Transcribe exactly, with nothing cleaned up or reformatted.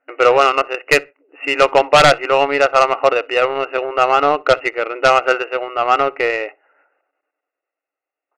Pero bueno, no sé, es que si lo comparas y luego miras a lo mejor de pillar uno de segunda mano, casi que renta más el de segunda mano que